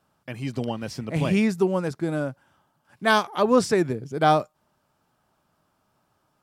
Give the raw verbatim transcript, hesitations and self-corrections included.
And he's the one that's in the plane. And he's the one that's going to... Now, I will say this. Now,